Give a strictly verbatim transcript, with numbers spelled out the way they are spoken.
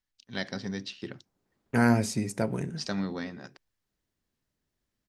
la canción de Chihiro. Ah, sí, está buena. Está muy buena.